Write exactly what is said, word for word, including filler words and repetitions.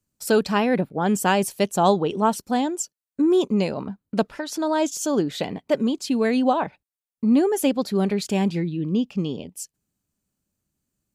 So tired of one-size-fits-all weight loss plans? Meet Noom, the personalized solution that meets you where you are. Noom is able to understand your unique needs.